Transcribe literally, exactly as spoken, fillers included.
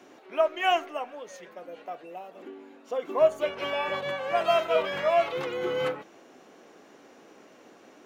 Lo mío es la música de tablado. Soy José Claro de la Reunión.